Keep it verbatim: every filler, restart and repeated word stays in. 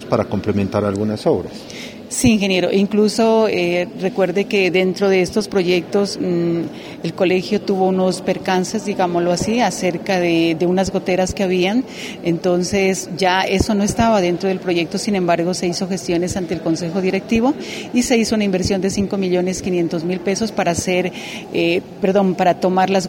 para complementar algunas obras. Sí, ingeniero. Incluso eh, recuerde que dentro de estos proyectos mmm, el colegio tuvo unos percances, digámoslo así, acerca de, de unas goteras que habían. Entonces ya eso no estaba dentro del proyecto, sin embargo se hizo gestiones ante el Consejo Directivo y se hizo una inversión de cinco millones quinientos mil pesos para hacer, eh, perdón, para tomar las